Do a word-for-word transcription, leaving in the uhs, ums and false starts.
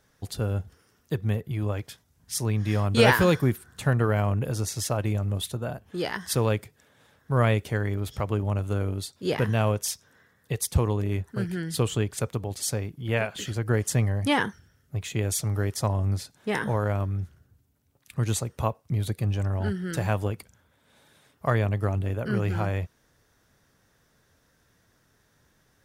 to admit you liked Celine Dion, but yeah. I feel like we've turned around as a society on most of that. Yeah. So like Mariah Carey was probably one of those. Yeah. But now it's it's totally like mm-hmm. socially acceptable to say, yeah, she's a great singer. Yeah. Like she has some great songs. Yeah. Or um or just like pop music in general. Mm-hmm. To have like Ariana Grande, that really mm-hmm. high